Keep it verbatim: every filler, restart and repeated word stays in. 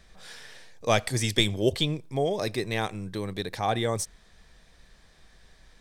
Like, because he's been walking more, like getting out and doing a bit of cardio and stuff.